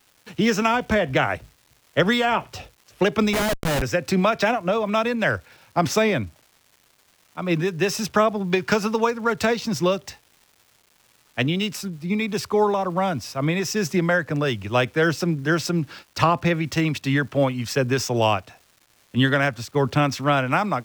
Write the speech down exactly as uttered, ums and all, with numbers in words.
He is an iPad guy. Every out, flipping the iPad. Is that too much? I don't know. I'm not in there. I'm saying, I mean, th- this is probably because of the way the rotations looked. And you need some, you need to score a lot of runs. I mean, this is the American League. Like, there's some there's some top-heavy teams, to your point. You've said this a lot. And you're going to have to score tons of runs. And I'm not